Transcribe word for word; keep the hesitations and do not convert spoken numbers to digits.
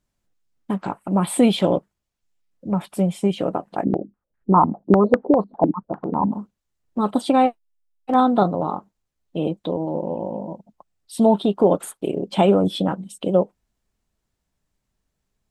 なんか、まあ、水晶、まあ、普通に水晶だったり、まあ、ローズコースとかもあったかな。まあ、私が選んだのは、えっと、スモーキークォーツっていう茶色い石なんですけど、